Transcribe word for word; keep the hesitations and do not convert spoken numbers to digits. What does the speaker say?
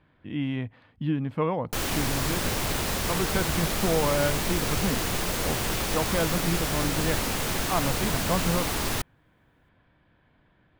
i juni förra året, tjugohundratjugo. Jag brukar säga att det finns två eh, sidor på ett mynt. Och jag själv har inte hittat någon direkt andra sida. Jag har inte hört